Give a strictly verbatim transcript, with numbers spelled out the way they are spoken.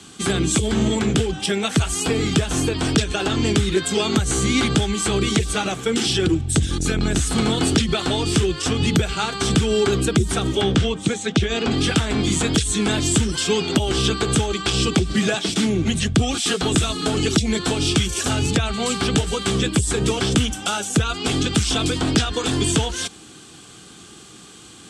زنی سمون بود که انقدر خسته ای دستت به قلم نمیره تو هم مسیری پا میذاری یه طرفه میشه روت زمستونات بی بهار شد شدی به هر چی دورته بی تفاوت مثل کرمی که انگیزه تو سینش سوخ شد عاشق تاریکی شد و بیلش نور میگی پرشه با زبای خونه کاشکی از گرمایی که بابا دیگه تو صداش نی از زبنی که تو شبه نبارد به صاف